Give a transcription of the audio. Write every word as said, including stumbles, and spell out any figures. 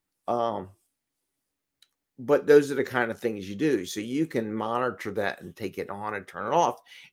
Um, but those are the kind of things you do. So you can monitor that and take it on and turn it off.